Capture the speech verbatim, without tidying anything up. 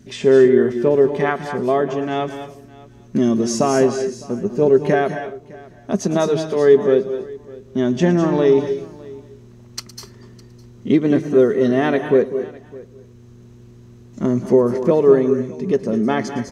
Make sure your filter caps are large enough. You know, the size of the filter cap. That's another story, but you know, generally, even if they're inadequate um, for filtering to get the maximum